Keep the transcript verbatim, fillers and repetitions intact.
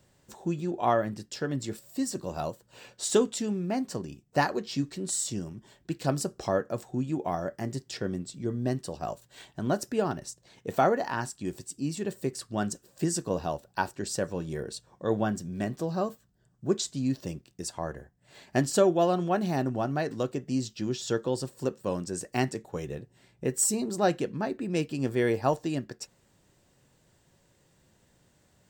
who you are and determines your physical health, so too mentally, that which you consume becomes a part of who you are and determines your mental health. And let's be honest, if I were to ask you if it's easier to fix one's physical health after several years or one's mental health, which do you think is harder? And so while on one hand one might look at these Jewish circles of flip phones as antiquated, it seems like it might be making a very healthy and potential